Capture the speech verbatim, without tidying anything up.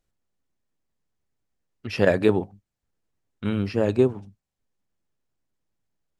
مش هيعجبه. مم، مش هيعجبه.